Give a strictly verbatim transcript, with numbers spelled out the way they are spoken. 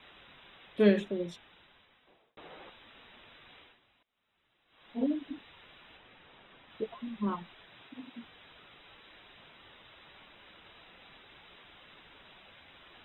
对，是的，是的。哦，哇，